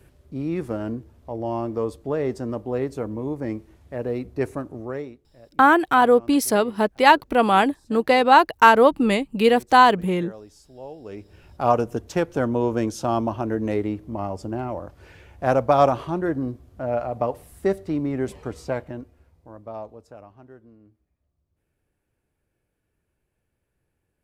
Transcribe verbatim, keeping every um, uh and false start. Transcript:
even along those blades, and the blades are moving at a different rate. आन आरोपी सब हत्याक प्रमाण नुकैबाक आरोप में गिरफ्तार भेल। Out at the tip, they're moving some one hundred eighty miles an hour. At about one hundred, uh, about fifty meters per second, or about what's that, one hundred and